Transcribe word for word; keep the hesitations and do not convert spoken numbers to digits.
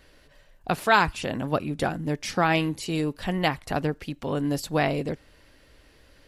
a fraction of what you've done. They're trying to connect other people in this way. They're